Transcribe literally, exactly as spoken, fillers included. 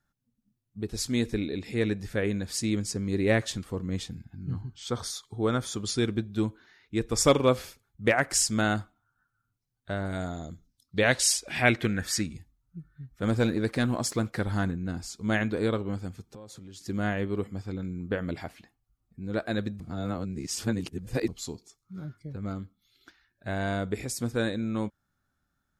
بتسمية الحيل الدفاعية النفسية بنسميه رياكشن فورميشن، إنه الشخص هو نفسه بصير بده يتصرف بعكس ما آه بعكس حالته النفسية. فمثلا إذا كان هو أصلا كرهان الناس وما عنده أي رغبة مثلا في التواصل الاجتماعي، بيروح مثلا بيعمل حفلة إنه لا أنا بدي أنا أني إسفني اللي مبسوط. تمام. آه بحس مثلا إنه